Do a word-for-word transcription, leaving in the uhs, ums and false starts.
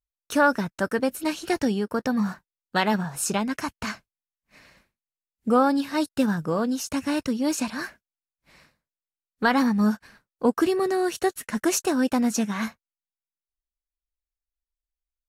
今日が特別な日だということもわらわは知らなかった。郷に入っては郷に従えと言うじゃろ。わらわも贈り物を一つ隠しておいたのじゃが。